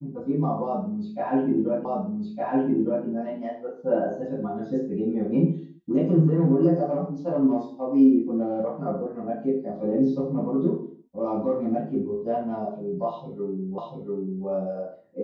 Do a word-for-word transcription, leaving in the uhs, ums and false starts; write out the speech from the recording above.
متفقين مع بعض. مش في حالتي دلوقتي بعض مش في حالتي دلوقتي ان انا يعني بس اسافر مع نفسي استجم يومين. لكن زي ما بقول لك، انا رحت مثلا مع صحابي، كنا رحنا اجرنا مركب، كان في العين السخنه برضو. واجرنا مركب وطلعنا في البحر وبحر